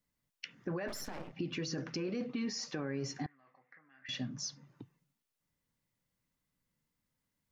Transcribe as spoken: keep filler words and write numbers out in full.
The website features updated news stories and local promotions.